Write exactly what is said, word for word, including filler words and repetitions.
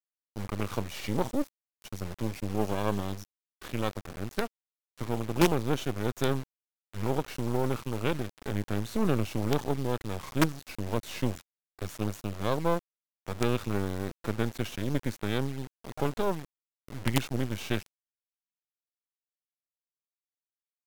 הוא מקבל חמישים אחוז, שזה נתון שהוא לא ראה מאז תחילת הקדנציה, וכבר מדברים על זה שבעצם לא רק שהוא לא הולך לרדת anytime soon, אלא שהוא הולך עוד מעט להכריז שהוא רץ שוב ב-עשרים עשרים וארבע, בדרך לקדנציה שאם היא תסתיים הכל טוב, בגיל שמונים ושש.